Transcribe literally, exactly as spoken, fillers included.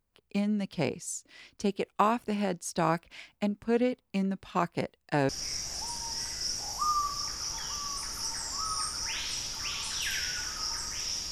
in the case. Take it off the headstock and put it in the pocket of...